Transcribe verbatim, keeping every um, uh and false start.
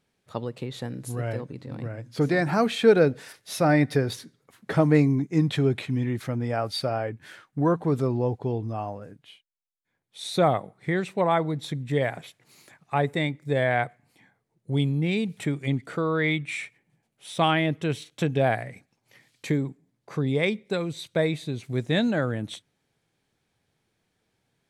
publications right, that they'll be doing. Right. So Dan, how should a scientist coming into a community from the outside work with the local knowledge? So here's what I would suggest. I think that we need to encourage scientists today to create those spaces within their institution